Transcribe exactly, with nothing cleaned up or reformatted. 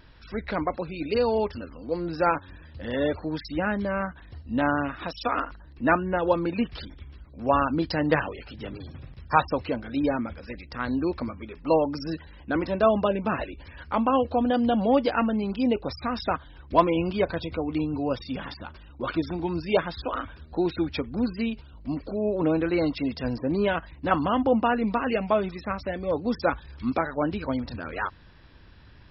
Afrika, ambapo hii leo tunazungumza eh, kuhusiana na hasa namna wamiliki wa mitandao ya kijamii, hasa ukiangalia magazeti tandu kama vile blogs na mitandao mbalimbali, ambao kwa namna moja ama nyingine kwa sasa wameingia katika ulingo wa siasa, wakizungumzia haswa kuhusu uchaguzi mkuu unaoendelea nchini Tanzania na mambo mbalimbali ambayo hivi sasa yamewagusa mpaka kuandika kwenye mitandao yao.